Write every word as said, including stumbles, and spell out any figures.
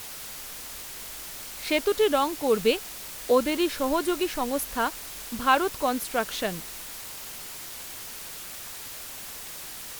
সেতুটি রং করবে ওদেরই সহযোগী সংস্থা ভারত কনস্ট্রাকশন।